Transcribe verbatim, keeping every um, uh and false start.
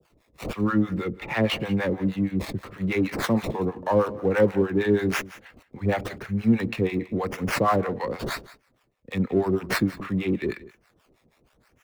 through the passion that we use to create some sort of art, whatever it is, we have to communicate what's inside of us in order to create it.